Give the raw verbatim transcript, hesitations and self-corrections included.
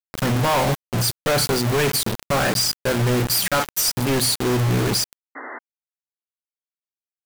Kamal expresses great surprise that the extract's use will be received.